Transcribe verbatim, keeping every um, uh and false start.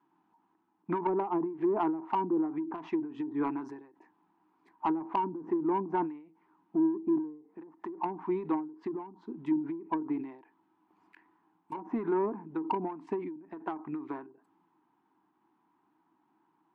Nous voilà arrivés à la fin de la vie cachée de Jésus à Nazareth. À la fin de ces longues années où il est resté enfoui dans le silence d'une vie ordinaire. Voici l'heure de commencer une étape nouvelle.